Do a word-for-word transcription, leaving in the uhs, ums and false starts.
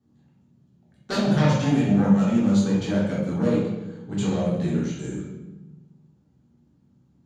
Doesn't cost you any more money unless they jack up the rate, which a lot of dealers do.